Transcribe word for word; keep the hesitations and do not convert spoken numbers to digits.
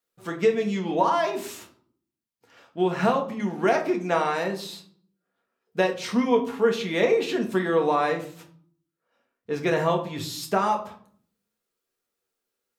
for giving you life will help you recognize that true appreciation for your life is going to help you stop